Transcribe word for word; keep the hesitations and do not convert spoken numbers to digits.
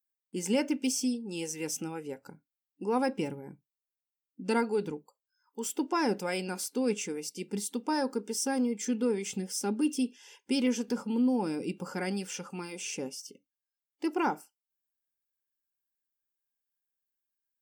Из летописей неизвестного века. Глава первая. Дорогой друг, уступаю твоей настойчивости и приступаю к описанию чудовищных событий, пережитых мною и похоронивших мое счастье. Ты прав.